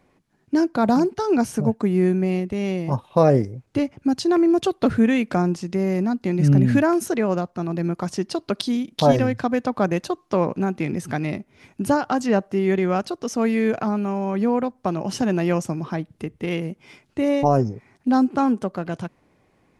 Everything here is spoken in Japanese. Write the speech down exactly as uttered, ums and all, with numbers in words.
なんかランタンがすごく有名あ、で、はい。で、街並みもちょっと古い感じで、なんていうんですかね、フうん。ランス領だったので昔、ちょっとき黄色いはい。壁とかで、ちょっと、なんていうんですかね、ザ・アジアっていうよりは、ちょっとそういうあのヨーロッパのおしゃれな要素も入ってて、で、はい。ランタンとかがた